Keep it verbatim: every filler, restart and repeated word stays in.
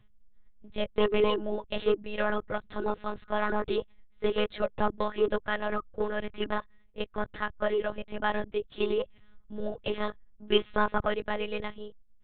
ଯେତେବେଳେ ମୁଁ ଏହି ବିରଳ ପ୍ରଥମ ସଂସ୍କରଣଟି ସେହି ଛୋଟ ବହି ଦୋକାନର କୋଣରେ ଥିବା ଏକ ଥାକରେ ରହିଥିବାର ଦେଖିଲି, ମୁଁ ଏହା ବିଶ୍ୱାସ କରିପାରିଲି ନାହିଁ।